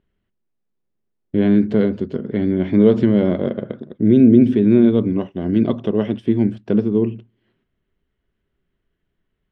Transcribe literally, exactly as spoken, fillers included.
يعني انت انت يعني احنا دلوقتي ما مين مين في ايدينا نقدر نروح لها؟ مين اكتر واحد فيهم في الثلاثة دول